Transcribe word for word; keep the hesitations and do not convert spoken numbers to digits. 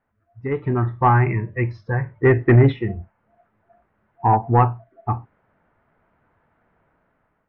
They cannot find an exact definition of what